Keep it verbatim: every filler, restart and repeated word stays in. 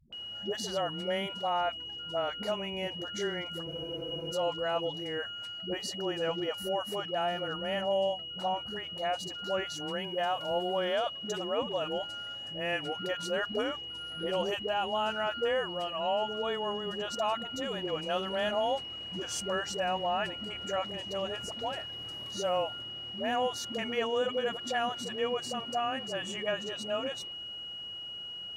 This is our main pipe uh, coming in, protruding from, it's all graveled here. Basically, there will be a four foot diameter manhole, concrete cast in place, ringed out all the way up to the road level, and we'll catch their poop. It'll hit that line right there, run all the way where we were just talking to into another manhole, disperse down line, and keep trucking until it hits the plant. So manholes can be a little bit of a challenge to deal with sometimes, as you guys just noticed.